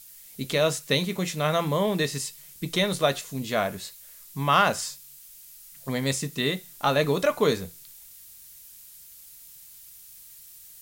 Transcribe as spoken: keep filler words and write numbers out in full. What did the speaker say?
e que elas têm que continuar na mão desses pequenos latifundiários. Mas o M S T alega outra coisa.